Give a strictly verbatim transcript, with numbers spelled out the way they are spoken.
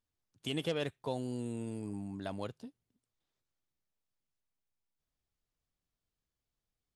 ¿Tiene que ver con la muerte?